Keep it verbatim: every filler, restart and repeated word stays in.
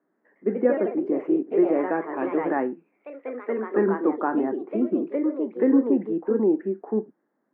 विद्यापति जैसी विजय गाथा दोहराई। फिल्म तो कामयाब थी ही, फिल्म के गीतों ने भी खूब